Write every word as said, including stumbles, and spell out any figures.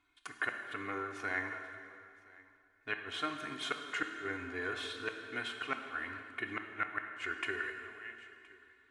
The customer thing. There was something so true in this that Miss Clemmering could make no answer to it.